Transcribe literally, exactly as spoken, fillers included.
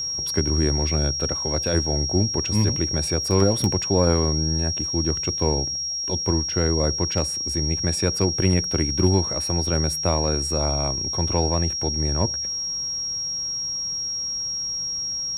tropské druhy je možné teda chovať aj vonku počas mm-hmm. teplých mesiacov. Ja už som počul aj o nejakých ľuďoch, čo to odporúčajú aj počas zimných mesiacov pri niektorých druhoch a samozrejme stále za kontrolovaných podmienok.